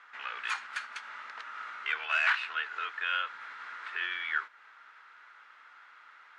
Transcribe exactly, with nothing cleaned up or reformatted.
loaded. It will actually hook up to your